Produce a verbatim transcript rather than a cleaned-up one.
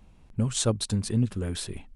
No substance in it, Lucy.